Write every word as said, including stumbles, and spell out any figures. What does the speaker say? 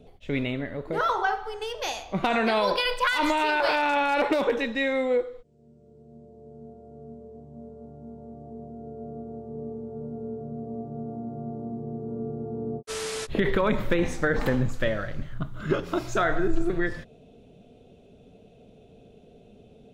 Should we name it real quick? No, why would we name it? I don't know. We'll get attached I'm, uh, to it. I don't know what to do. You're going face first in this bear right now. I'm sorry, but this is a weird...